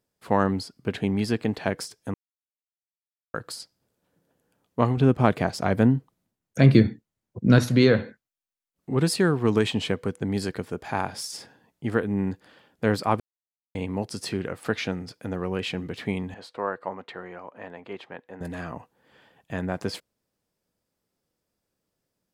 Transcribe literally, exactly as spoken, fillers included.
forms between music and text and works. Welcome to the podcast, Ivan. Thank you. Nice to be here. What is your relationship with the music of the past? You've written, there's obviously a multitude of frictions in the relation between historical material and engagement in the now, and that this